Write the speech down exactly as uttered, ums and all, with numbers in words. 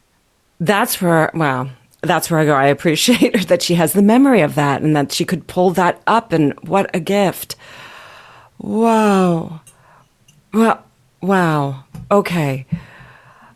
That's where, wow, that's where I go. I appreciate that she has the memory of that and that she could pull that up, and what a gift. Wow. Well, wow. Okay.